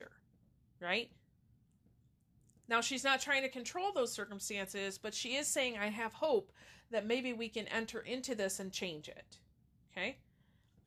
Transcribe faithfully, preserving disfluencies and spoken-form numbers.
right? Now, she's not trying to control those circumstances, but she is saying, I have hope that maybe we can enter into this and change it, okay?